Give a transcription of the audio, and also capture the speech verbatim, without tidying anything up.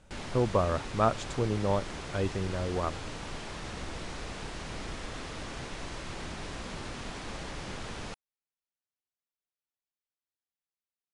Hillborough, March twenty-ninth, eighteen oh one.